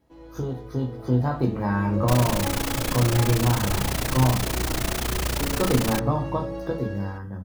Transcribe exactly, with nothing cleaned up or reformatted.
คือคือคือถ้าติดงานก็ก็ไม่ได้ว่าอะไรก็ก็ติดงานก็ก็ก็ติดงานนะ